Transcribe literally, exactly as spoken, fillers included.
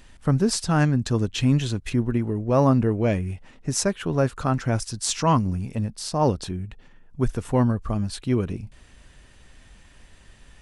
From this time until the changes of puberty were well underway, his sexual life contrasted strongly in its solitude with the former promiscuity.